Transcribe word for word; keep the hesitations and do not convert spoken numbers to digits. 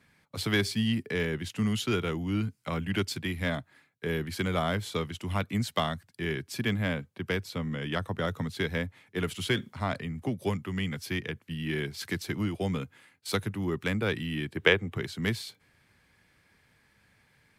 Og så vil jeg sige, øh, hvis du nu sidder derude og lytter til det her, øh, vi sender live, så hvis du har et indspark øh, til den her debat, som øh, Jakob og jeg kommer til at have, eller hvis du selv har en god grund, du mener til, at vi øh, skal tage ud i rummet, så kan du øh, blande dig i debatten på sms